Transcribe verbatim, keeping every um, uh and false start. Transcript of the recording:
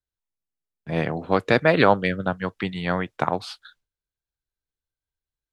É, o Hot é melhor mesmo, na minha opinião e tal.